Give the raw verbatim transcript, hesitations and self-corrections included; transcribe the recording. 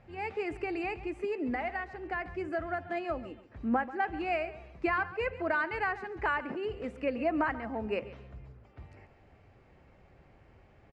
ये कि इसके लिए किसी नए राशन कार्ड की जरूरत नहीं होगी। मतलब ये कि आपके पुराने राशन कार्ड ही इसके लिए मान्य होंगे।